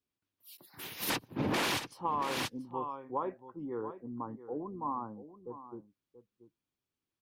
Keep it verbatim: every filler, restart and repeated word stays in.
time it was quite clear in my own mind that the